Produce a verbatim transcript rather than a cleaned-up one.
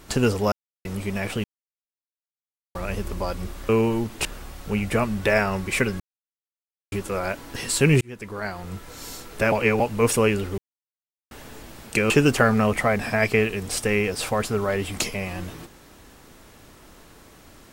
to this left, and you can actually I hit the button. So when you jump down, be sure to hit that. As soon as you hit the ground, that will, it will, both the lasers will go to the terminal, try and hack it, and stay as far to the right as you can.